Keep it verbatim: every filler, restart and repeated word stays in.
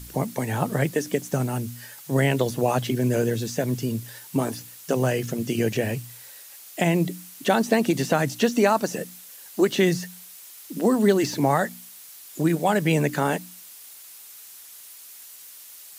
point, point out, right? This gets done on Randall's watch, even though there's a seventeen-month delay from D O J. And John Stankey decides just the opposite, which is we're really smart. We want to be in the con.